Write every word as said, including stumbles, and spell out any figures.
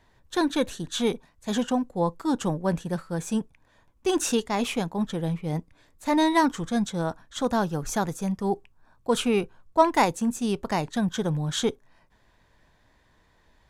政治体制才是中国各种问题的核心，定期改选公职人员，才能让主政者受到有效的监督。过去光改经济不改政治的模式，